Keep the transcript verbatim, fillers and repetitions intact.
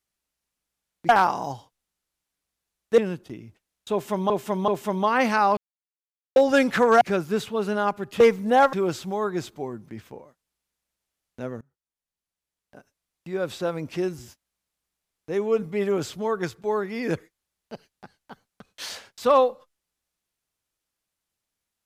Shall. Dignity. So from, from, from my house, old and correct, because this was an opportunity. They've never to a smorgasbord before. Never. If you have seven kids, they wouldn't be to a smorgasbord either. So,